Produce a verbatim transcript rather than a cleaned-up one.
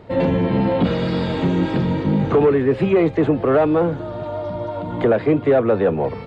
Como les decía, este es un programa que la gente habla de amor.